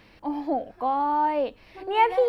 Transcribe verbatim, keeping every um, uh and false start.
โอ้โหก้อยเนี่ยพี่